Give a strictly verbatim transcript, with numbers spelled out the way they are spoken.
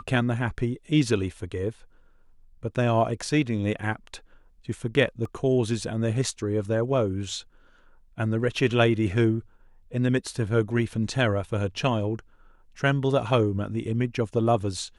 can the happy easily forgive, but they are exceedingly apt to forget the causes and the history of their woes, and the wretched lady who, in the midst of her grief and terror for her child, trembled at home at the image of the lovers